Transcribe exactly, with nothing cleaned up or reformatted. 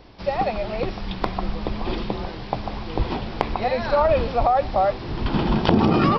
Standing at least. Yeah. Getting started is the hard part.